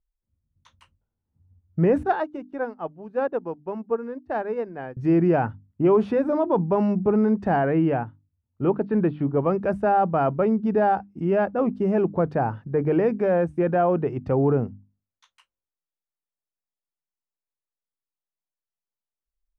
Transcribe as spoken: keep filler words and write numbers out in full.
Me yasa ake kiran Abuja da babban birnin tarayyar Najeriya? Yaushe ya zama babban birnin tarayya? Lokacin da shugaban ƙasa Babangida ya ɗauki helkwata daga Legas ya dawo da ita wurin.